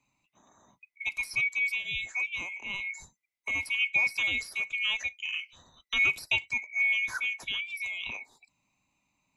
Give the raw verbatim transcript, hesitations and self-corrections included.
If the symptoms are frequent, it is also symptomatic and unexpected or unexpected.